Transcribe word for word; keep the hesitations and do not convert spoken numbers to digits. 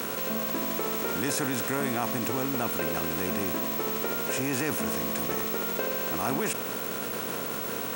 Lissa is growing up into a lovely young lady. She is everything to me, and I wish...